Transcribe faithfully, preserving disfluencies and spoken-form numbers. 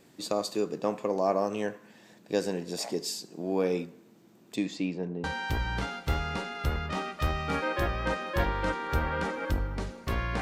sauce to it, but don't put a lot on here because then it just gets way too seasoned.